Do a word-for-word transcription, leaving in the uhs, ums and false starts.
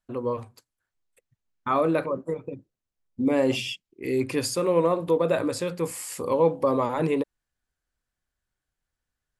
لبعض. هقول لك مرتين كده. ماشي. إيه، كريستيانو رونالدو بدأ مسيرته في أوروبا مع أنهي نادي؟